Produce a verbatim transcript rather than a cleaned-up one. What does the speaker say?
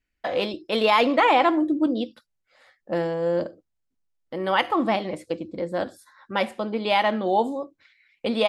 Ele, ele ainda era muito bonito. Uh, não é tão velho, né? cinquenta e três anos. Mas quando ele era novo, ele